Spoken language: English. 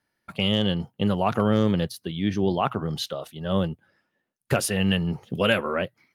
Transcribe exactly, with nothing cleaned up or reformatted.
in and in the locker room, and it's the usual locker room stuff, you know, and cussing and whatever, right?